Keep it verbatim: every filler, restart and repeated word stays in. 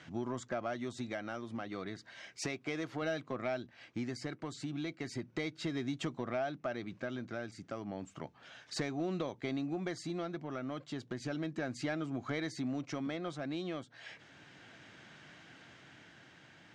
burros, caballos y ganados mayores, se quede fuera del corral y, de ser posible, que se teche de dicho corral para evitar la entrada del citado monstruo. Segundo, que ningún vecino ande por la noche, especialmente ancianos, mujeres y mucho menos a niños.